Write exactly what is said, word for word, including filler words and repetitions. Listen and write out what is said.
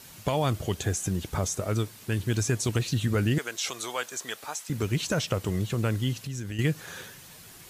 Bauernproteste nicht passte. Also wenn ich mir das jetzt so richtig überlege, wenn es schon so weit ist, mir passt die Berichterstattung nicht und dann gehe ich diese Wege,